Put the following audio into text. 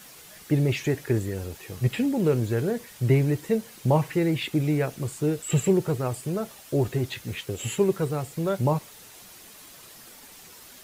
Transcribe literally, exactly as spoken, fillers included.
bir meşruiyet krizi yaratıyor. Bütün bunların üzerine devletin mafyayla işbirliği yapması Susurluk kazasında ortaya çıkmıştı. Susurluk kazasında mafya